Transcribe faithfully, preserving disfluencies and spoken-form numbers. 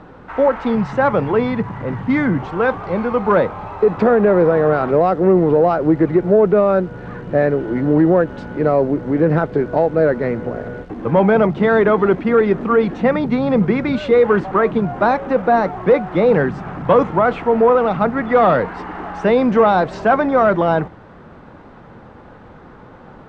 fourteen seven lead and huge lift into the break. It turned everything around. The locker room was a lot. We could get more done, and we, we weren't, you know, we, we didn't have to alternate our game plan. The momentum carried over to period three. Timmy Dean and B B Shavers breaking back-to-back big gainers. Both rushed for more than one hundred yards. Same drive, seven-yard line.